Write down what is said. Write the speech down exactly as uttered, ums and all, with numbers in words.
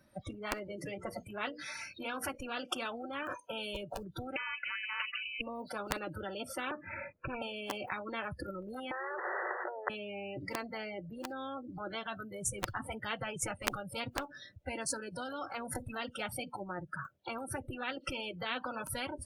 actividades dentro de este festival, y es un festival que aúna eh, cultura, que aúna naturaleza, que aúna gastronomía, eh, grandes vinos, bodegas donde se hacen catas y se hacen conciertos, pero sobre todo es un festival que hace comarca. Es un festival que da a conocer